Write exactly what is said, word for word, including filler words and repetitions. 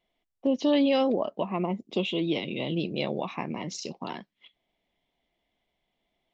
对，就是因为我我还蛮就是演员里面我还蛮喜欢